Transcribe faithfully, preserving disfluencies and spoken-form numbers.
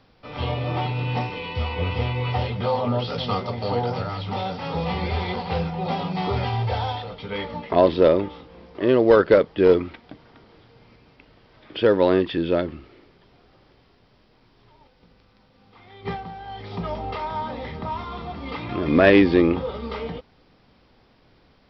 That's not the point of their answer. Also, it'll work up to several inches. I've amazing